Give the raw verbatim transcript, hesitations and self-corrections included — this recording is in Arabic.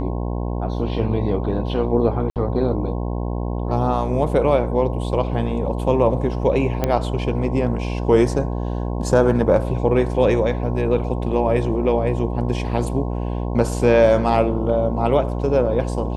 على السوشيال ميديا وكده. انت شايف برضه حاجه شبه كده ولا ايه؟ انا موافق رايك برضه الصراحه، يعني الاطفال بقى ممكن يشوفوا اي حاجه على السوشيال ميديا مش كويسه، بسبب ان بقى في حريه راي واي حد يقدر يحط اللي هو عايزه ويقول اللي هو عايزه ومحدش يحاسبه. بس آه، مع ال- مع الوقت ابتدى يحصل